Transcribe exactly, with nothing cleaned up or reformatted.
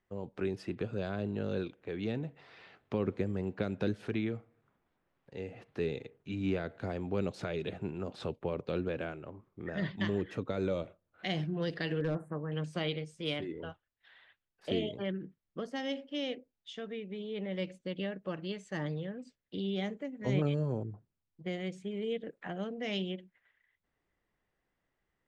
o principios de año del que viene, porque me encanta el frío. Este, y acá en Buenos Aires no soporto el verano, me da mucho calor. Es muy caluroso Buenos Aires, Sí, cierto. Eh, sí. Vos sabés que yo viví en el exterior por diez años y antes de, Oh, de decidir a dónde ir,